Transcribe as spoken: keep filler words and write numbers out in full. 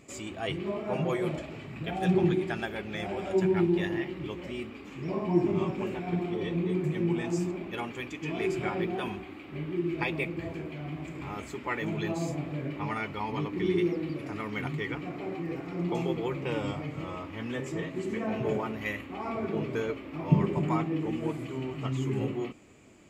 सी आई कॉम्बोयूट capital complex Itanagar ने बहुत अच्छा काम किया है। लोथी कॉन्टैक्ट करके एक ambulance around twenty three lakes का एकदम हाईटेक सुपर एम्बुलेंस हमारा गांव वालों के लिए ईटानगर में रखेगा। कॉम्बो बहुत हेमलेट्स है, इसमें कॉम्बो वन है और पापा कॉम्बो टू तत्सुमोगो